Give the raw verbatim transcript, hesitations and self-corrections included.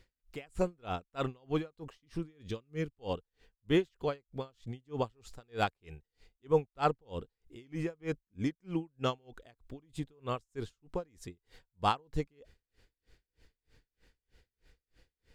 Cassandra তার নবজাতক শিশুদের জন্মের পর বেশ কয়েক মাস নিজ বাসস্থানে রাখেন এবং তারপর এলিজাবেথ লিটলউড নামক এক পরিচিত নার্সের সুপারিশে বারো থেকে